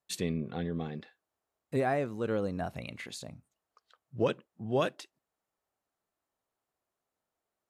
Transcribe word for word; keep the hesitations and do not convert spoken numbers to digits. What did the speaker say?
interesting on your mind? Yeah, I have literally nothing interesting. What what